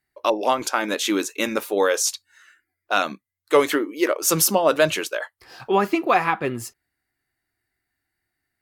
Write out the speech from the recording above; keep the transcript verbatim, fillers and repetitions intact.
a long time that she was in the forest, um, going through, you know, some small adventures there. Well, I think what happens